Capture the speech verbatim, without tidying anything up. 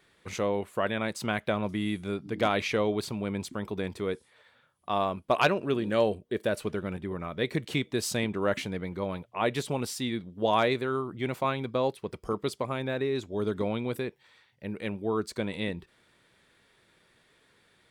show. Friday Night SmackDown will be the, the guy show with some women sprinkled into it. Um, but I don't really know if that's what they're going to do or not. They could keep this same direction they've been going. I just want to see why they're unifying the belts, what the purpose behind that is, where they're going with it, and, and where it's going to end.